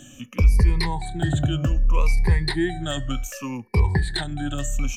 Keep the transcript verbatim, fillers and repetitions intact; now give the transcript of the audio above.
Ich ist dir noch nicht genug, du hast keinen Gegnerbezug. Doch ich kann dir das nicht